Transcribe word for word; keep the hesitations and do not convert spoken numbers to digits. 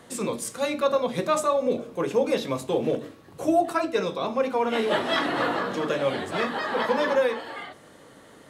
スの使い方の下手さをもうこれ表現しますと、もうこう書いてるのとあんまり変わらないような状態なわけですね。このぐらい